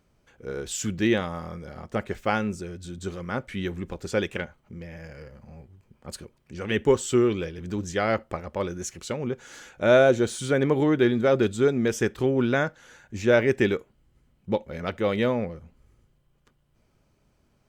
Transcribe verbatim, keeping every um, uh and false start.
euh, soudés en, en tant que fans euh, du, du roman, puis il a voulu porter ça à l'écran. Mais euh, on... En tout cas, je ne reviens pas sur la, la vidéo d'hier par rapport à la description. Là. Euh, je suis un amoureux de l'univers de Dune, mais c'est trop lent. J'ai arrêté là. Bon, ben Marc Gagnon... Euh...